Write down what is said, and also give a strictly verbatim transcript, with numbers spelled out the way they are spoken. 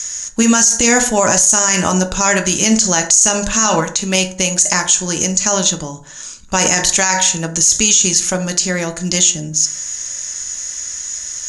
We must therefore assign on the part of the intellect some power to make things actually intelligible, by abstraction of the species from material conditions.